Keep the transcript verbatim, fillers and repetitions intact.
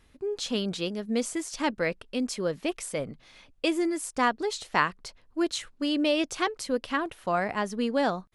changing of Missus Tebrick into a vixen is an established fact which we may attempt to account for as we will.